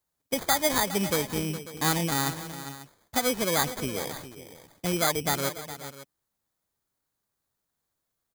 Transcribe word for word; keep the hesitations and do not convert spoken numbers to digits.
This budget has been busy, on and off, probably for the last two years, and we've already got it.